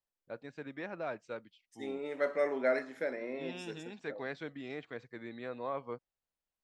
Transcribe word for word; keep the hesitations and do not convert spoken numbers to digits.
ela tem essa liberdade, sabe? Tipo, sim, vai para lugares diferentes. Uhum, você conhece o ambiente, conhece a academia nova.